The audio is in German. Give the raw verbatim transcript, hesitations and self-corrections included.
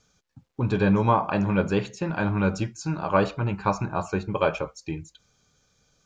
Unter der Nummer hundertsechzehn hundertsiebzehn erreicht man den Kassenärztlichen Bereitschaftsdienst.